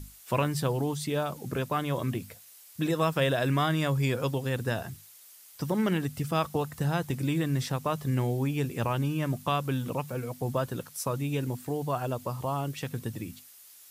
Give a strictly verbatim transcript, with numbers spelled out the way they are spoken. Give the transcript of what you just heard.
فرنسا وروسيا وبريطانيا وأمريكا، بالإضافة إلى ألمانيا وهي عضو غير دائم. تضمن الاتفاق وقتها تقليل النشاطات النووية الإيرانية مقابل رفع العقوبات الاقتصادية المفروضة على طهران بشكل تدريجي.